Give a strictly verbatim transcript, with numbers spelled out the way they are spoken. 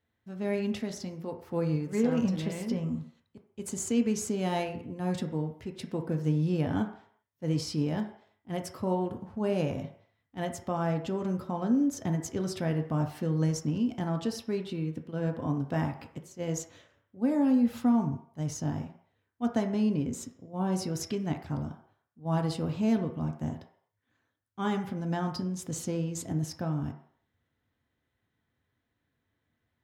A very interesting book for you this Really afternoon. Interesting. It's a C B C A notable picture book of the year for this year, and it's called Where, and it's by Jordan Collins and it's illustrated by Phil Lesney, and I'll just read you the blurb on the back. It says, "Where are you from?" they say. What they mean is, why is your skin that colour? Why does your hair look like that? I am from the mountains, the seas and the sky.